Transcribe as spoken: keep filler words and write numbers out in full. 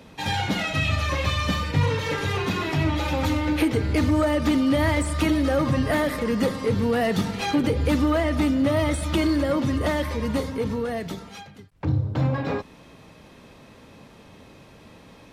دق بواب الناس كلها وبالاخر دق بوابي، ودق بواب الناس كلها وبالاخر دق بوابي.